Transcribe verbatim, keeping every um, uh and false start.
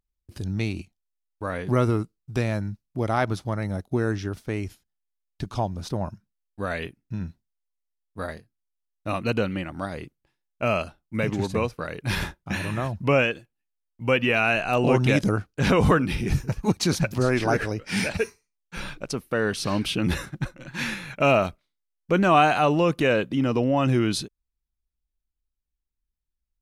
in me. Right. Rather than what I was wondering, like, where's your faith to calm the storm? Right. Hmm. Right. Um, that doesn't mean I'm right. Uh, maybe we're both right. I don't know. But, but yeah, I, I look or neither. at... or neither. Which is That's very true. likely. That, that's a fair assumption. uh, but no, I, I look at, you know, the one who is